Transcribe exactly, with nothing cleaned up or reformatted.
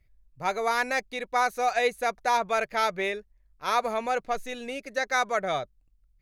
भगवानक कृपासँ एहि सप्ताह बरखा भेल, आब हमर फसिल नीक जकाँ बढ़त।